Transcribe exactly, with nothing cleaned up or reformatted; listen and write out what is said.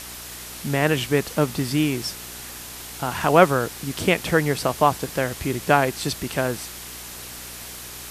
management of disease. Uh, however, you can't turn yourself off to therapeutic diets just because